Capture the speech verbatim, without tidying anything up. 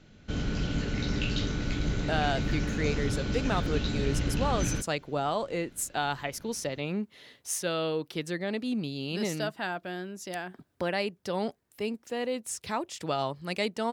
Uh, the creators of Big Mouth would use, as well as it's like, well, it's a high school setting, so kids are going to be mean. This and, stuff happens, yeah. But I don't think that it's couched well. Like, I don't